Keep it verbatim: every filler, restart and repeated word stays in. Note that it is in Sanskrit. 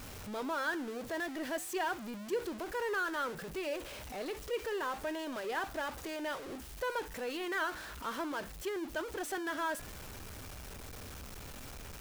मम नूतनगृहस्य विद्युत् उपकरणानां कृते एलेक्ट्रिकल् आपणे मया प्राप्तेन उत्तमक्रयेण अहम् अत्यन्तं प्रसन्नः अस्मि।